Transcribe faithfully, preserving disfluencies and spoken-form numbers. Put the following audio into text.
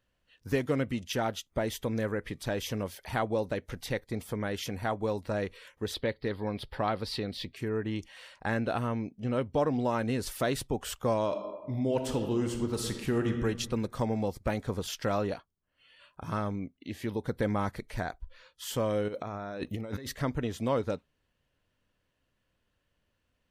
they're going to be judged based on their reputation of how well they protect information, how well they respect everyone's privacy and security. And, um, you know, bottom line is Facebook's got more to lose with a security breach than the Commonwealth Bank of Australia. Um, if you look at their market cap. So, uh, you know, these companies know that